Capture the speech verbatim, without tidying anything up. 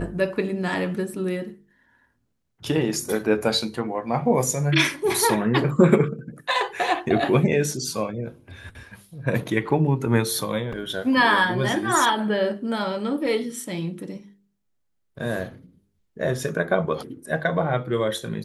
da culinária brasileira. Que isso? Deve estar achando que eu moro na roça, né? O sonho. Eu conheço o sonho. Aqui é comum também o sonho. Eu já comi Não, não algumas é vezes. nada. Não, eu não vejo sempre. É, é, sempre acaba. Acaba rápido, eu acho também.